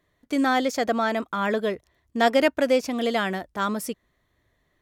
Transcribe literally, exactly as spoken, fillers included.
ത്തിനാല് ശതമാനം ആളുകൾ നഗരപ്രദേശങ്ങളിലാണ് താമസി